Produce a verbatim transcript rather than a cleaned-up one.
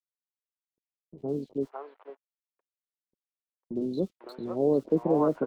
هانز فليك. بالضبط، ما هو الفكرة إن هي في